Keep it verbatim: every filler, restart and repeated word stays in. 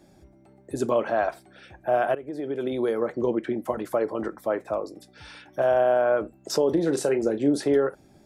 is about half. Uh, and it gives me a bit of leeway where I can go between forty-five hundred and five thousand. Uh, so these are the settings I'd use here.